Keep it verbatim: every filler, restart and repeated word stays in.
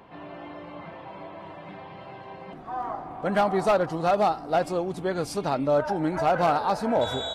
本场比赛的主裁判来自乌兹别克斯坦的著名裁判阿西莫夫。